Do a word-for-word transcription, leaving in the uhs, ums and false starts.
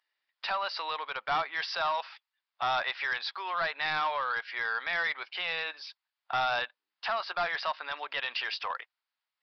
Tell us a little bit about yourself. Uh, if you're in school right now, or if you're married with kids, uh, tell us about yourself, and then we'll get into your story.